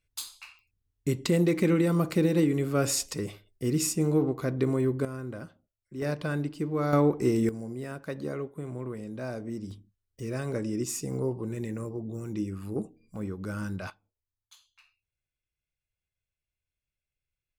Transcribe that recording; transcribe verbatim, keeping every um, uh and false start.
Ettendekero lya Makerere University erisinga obukadde mu Uganda lyatandikibwawo eyo mu myaka gya lukumi mu lwenda abiri era nga lye lisinga obunene n'obugundiivu mu Uganda.